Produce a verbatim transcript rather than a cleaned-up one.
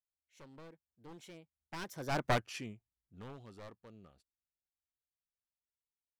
शंबर, दोनशें, पांच हजार पांचशीं, णव हजार पन्नास